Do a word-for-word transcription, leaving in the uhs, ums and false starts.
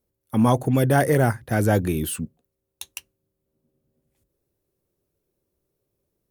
amma kuma da'ira ta zagaye su.